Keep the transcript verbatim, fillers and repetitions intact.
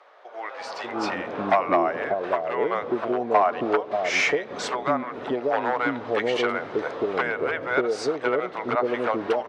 Distinții alae, împreună cu aripă și sloganul Honorem Excelente, pe revers elementul grafic al